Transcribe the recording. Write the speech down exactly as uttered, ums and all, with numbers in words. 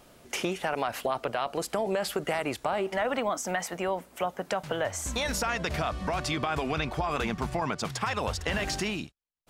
Teeth out of my Flopodopoulos. Don't mess with Daddy's bite. Nobody wants to mess with your Flopodopoulos. Inside the Cup, brought to you by the winning quality and performance of Titleist N X T.